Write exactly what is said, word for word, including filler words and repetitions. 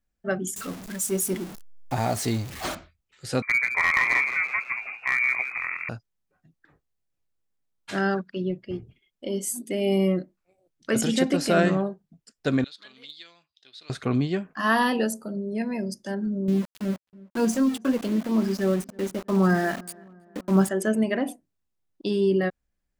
malvavisco, por así decirlo. Ah, sí. O sea, Ah, ok, ok. Este, ¿qué pues otros fíjate chetos que hay? no. También los colmillo. ¿Te gustan los colmillo? Ah, los colmillos me gustan mucho. Me gustan mucho porque tienen como su saborcito ese como a, como a salsas negras. Y la